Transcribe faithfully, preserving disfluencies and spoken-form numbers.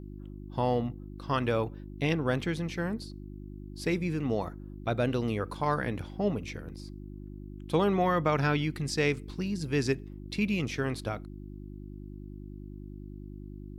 home, condo, and renter's insurance? Save even more by bundling your car and home insurance. To learn more about how you can save, please visit t d insurance dot com.